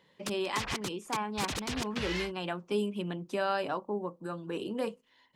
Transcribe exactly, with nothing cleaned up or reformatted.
Thì anh anh nghĩ sao nha, nếu như ví dụ như ngày đầu tiên thì mình chơi ở khu vực gần biển đi,